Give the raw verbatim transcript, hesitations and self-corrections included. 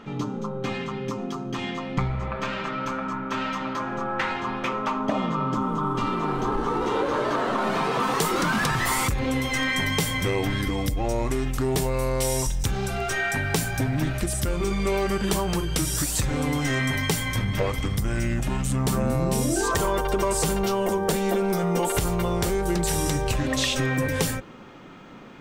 Go out when we can spend the night at home with the cotillion. Invite the neighbors around, start the bus and all the beat, and then we'll from my living to the kitchen.